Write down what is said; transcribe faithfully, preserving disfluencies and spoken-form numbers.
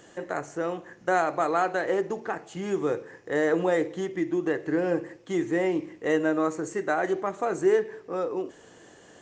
apresentação da balada educativa, é uma equipe do Detran que vem é, na nossa cidade para fazer uh, um